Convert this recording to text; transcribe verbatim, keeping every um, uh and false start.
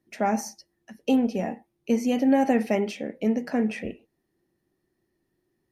Trust of India is yet another venture in the country.